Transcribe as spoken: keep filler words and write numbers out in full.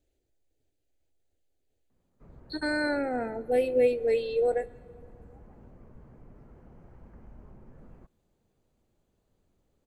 हाँ, वही वही वही। और